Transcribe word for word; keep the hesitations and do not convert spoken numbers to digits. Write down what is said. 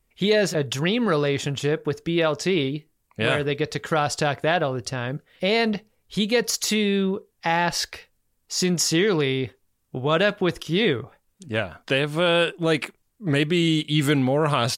He has a dream relationship with B L T, yeah. where they get to crosstalk that all the time. And he gets to ask sincerely, what up with Q? Yeah. They have, uh, like, maybe even more hostile